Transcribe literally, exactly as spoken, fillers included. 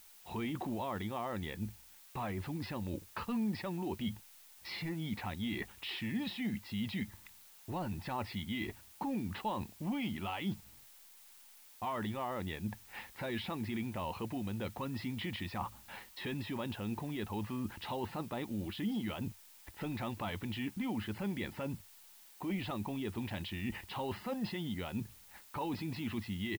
回顾二零二二年，百丰项目铿锵落地，千亿产业持续集聚，万家企业共创未来。二零二二年，在上级领导和部门的关心支持下，全区完成工业投资超三百五十亿元，增长百分之六十三点三，规上工业总产值超三千亿元，高新技术企业